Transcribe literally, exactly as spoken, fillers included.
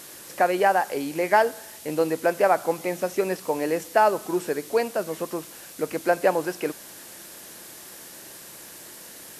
descabellada e ilegal, en donde planteaba compensaciones con el Estado, cruce de cuentas. Nosotros lo que planteamos es que el